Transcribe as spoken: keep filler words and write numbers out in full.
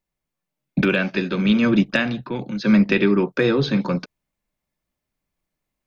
Durante el dominio británico, un cementerio europeo se encontraba en la zona.